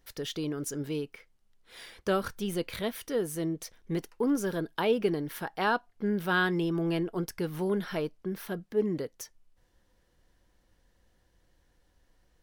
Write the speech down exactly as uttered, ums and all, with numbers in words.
Kräfte stehen uns im Weg. Doch diese Kräfte sind mit unseren eigenen vererbten Wahrnehmungen und Gewohnheiten verbündet.